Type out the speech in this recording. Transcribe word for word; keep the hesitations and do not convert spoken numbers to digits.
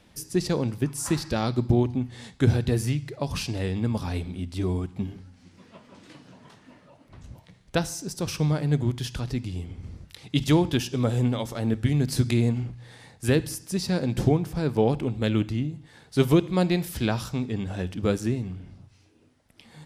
Ist sicher und witzig dargeboten, gehört der Sieg auch schnell nem Reimidioten. Das ist doch schon mal eine gute Strategie. Idiotisch immerhin auf eine Bühne zu gehen, selbstsicher in Tonfall, Wort und Melodie, so wird man den flachen Inhalt übersehen.